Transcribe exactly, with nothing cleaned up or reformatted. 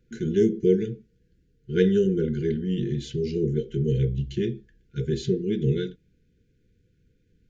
que Léopold, régnant malgré lui et songeant ouvertement à abdiquer, avait sombré dans l'alcoolisme.